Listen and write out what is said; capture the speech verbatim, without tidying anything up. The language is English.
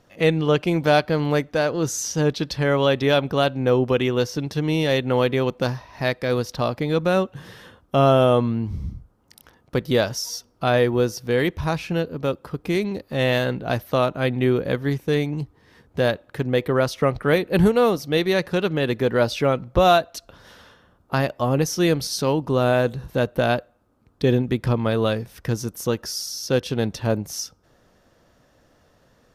And looking back, I'm like, that was such a terrible idea. I'm glad nobody listened to me. I had no idea what the heck I was talking about. Um, but yes, I was very passionate about cooking, and I thought I knew everything that could make a restaurant great. And who knows, maybe I could have made a good restaurant, but I honestly am so glad that that didn't become my life, because it's like such an intense